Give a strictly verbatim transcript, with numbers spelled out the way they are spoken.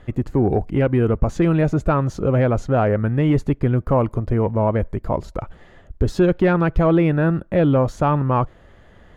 nittiotvå och erbjuder personlig assistans över hela Sverige med nio stycken lokalkontor varav ett i Karlstad. Besök gärna Karolinen eller Sandmark.